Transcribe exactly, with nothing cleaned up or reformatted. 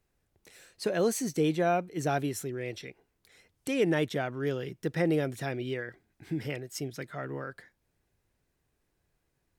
So Ellis's day job is obviously ranching. Day and night job, really, depending on the time of year. Man, it seems like hard work.